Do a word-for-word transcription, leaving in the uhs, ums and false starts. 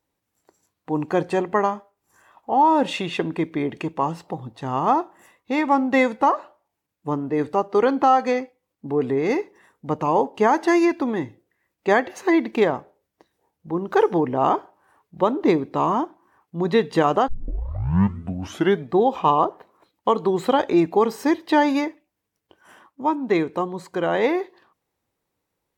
बुनकर चल पड़ा और शीशम के पेड़ के पास पहुंचा। हे वन देवता। वन देवता तुरंत आ गए। बोले, बताओ क्या चाहिए तुम्हें, क्या डिसाइड किया? बुनकर बोला, वन देवता, मुझे ज़्यादा दूसरे दो हाथ और दूसरा एक और सिर चाहिए। वन देवता मुस्कुराए